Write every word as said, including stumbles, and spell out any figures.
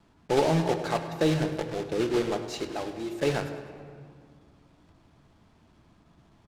保安局及飛行服務隊會密切留意飛行